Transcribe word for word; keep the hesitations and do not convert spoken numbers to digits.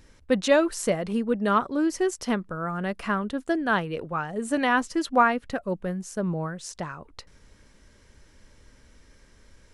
But Joe said he would not lose his temper on account of the night it was, and asked his wife to open some more stout.